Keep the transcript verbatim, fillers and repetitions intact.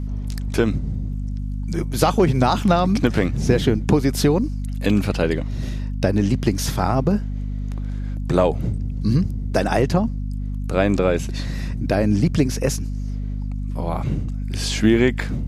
Tim. Sag ruhig einen Nachnamen. Knipping. Sehr schön. Position? Innenverteidiger. Deine Lieblingsfarbe? Blau. Mhm. Dein Alter? dreiunddreißig. Dein Lieblingsessen? Oh, ist schwierig.